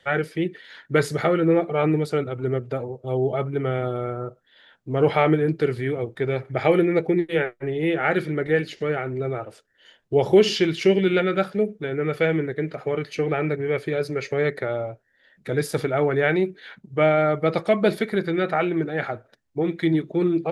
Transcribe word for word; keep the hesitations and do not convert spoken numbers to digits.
عارف فيه. بس بحاول ان انا اقرا عنه مثلا قبل ما ابدا، او قبل ما ما اروح اعمل انترفيو او كده. بحاول ان انا اكون يعني ايه عارف المجال شويه عن اللي انا اعرفه، واخش الشغل اللي انا داخله. لان انا فاهم انك انت حوار الشغل عندك بيبقى فيه ازمه شويه ك كلسه في الاول يعني. ب... بتقبل فكره ان انا اتعلم من اي حد ممكن يكون